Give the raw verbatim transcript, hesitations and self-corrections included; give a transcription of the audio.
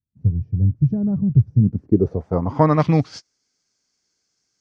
שלהם, כפי שאנחנו תופסים את תפקיד הסופר, נכון? אנחנו